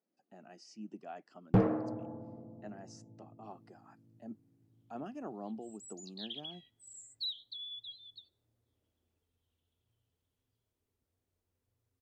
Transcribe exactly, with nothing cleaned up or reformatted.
and I see the guy coming towards me. And I thought, oh, God, am, am I going to rumble with the wiener guy?